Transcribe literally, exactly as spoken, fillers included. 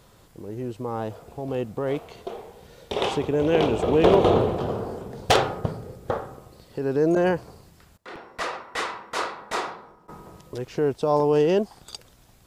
I'm going to use my homemade brake, stick it in there and just wiggle, hit it in there, make sure it's all the way in.